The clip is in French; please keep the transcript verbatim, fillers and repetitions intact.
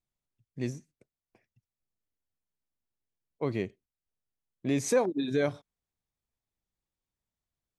Les... Ok. Les cerfs ou les heures?